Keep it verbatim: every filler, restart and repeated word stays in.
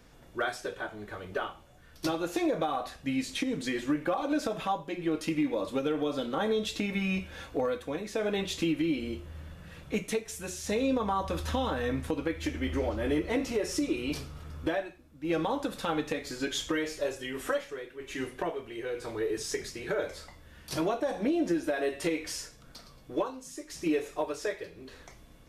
raster pattern coming down. Now the thing about these tubes is, regardless of how big your T V was, whether it was a nine inch T V or a twenty-seven inch T V, it takes the same amount of time for the picture to be drawn. And in N T S C, that the amount of time it takes is expressed as the refresh rate, which you've probably heard somewhere is sixty hertz. And what that means is that it takes one sixtieth of a second